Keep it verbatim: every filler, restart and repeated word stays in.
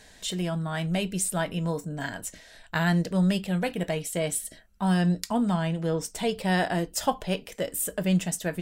actually online, maybe slightly more than that. And we'll meet on a regular basis. Um, online, we'll take a, a topic that's of interest to everyone.